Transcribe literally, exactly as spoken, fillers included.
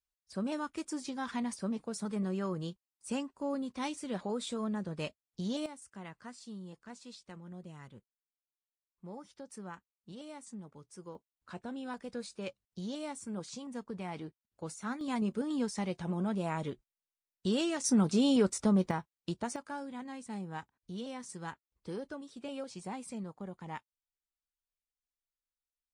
染分辻が花染小袖のように、先行に対する褒章などで、家康から家臣へ下賜したものである。もう一つは、家康の没後、形見分けとして、家康の親族である、小三家に分与されたものである。家康の侍医を務めた、板坂占い祭は、家康は、豊臣秀吉在世の頃から、